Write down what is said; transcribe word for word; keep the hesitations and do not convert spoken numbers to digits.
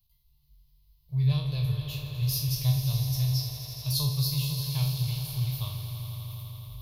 Without leverage, this is capital intensive, as all positions have to be fully funded.